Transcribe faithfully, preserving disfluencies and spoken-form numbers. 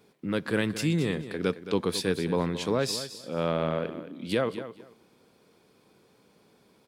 На карантине, когда только вся эта ебала началась, я